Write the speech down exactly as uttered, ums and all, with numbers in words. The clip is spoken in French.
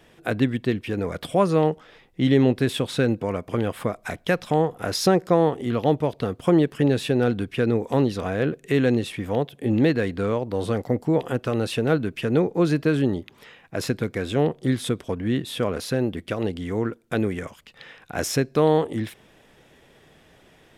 a débuté le piano à trois ans. Il est monté sur scène pour la première fois à quatre ans. À cinq ans, il remporte un premier prix national de piano en Israël et l'année suivante, une médaille d'or dans un concours international de piano aux États-Unis. À cette occasion, il se produit sur la scène du Carnegie Hall à New York. À sept ans, il